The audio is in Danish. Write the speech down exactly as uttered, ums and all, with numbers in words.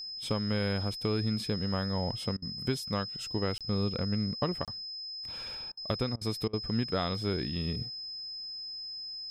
som øh, har stået i hendes hjem i mange år, som vist nok skulle være smedet af min oldefar. Og den har så stået på mit værelse i